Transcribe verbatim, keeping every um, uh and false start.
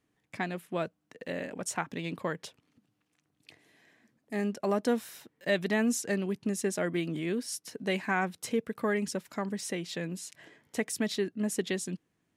kind of what uh, what's happening in court. And a lot of evidence and witnesses are being used. They have tape recordings of conversations, text mes- messages and